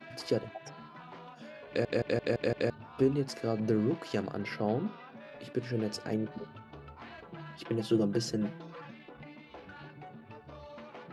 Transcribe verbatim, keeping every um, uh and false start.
Ja, äh, äh, äh, äh, äh, bin jetzt gerade The Rookie am Anschauen. Ich bin schon jetzt ein. Ich bin jetzt sogar ein bisschen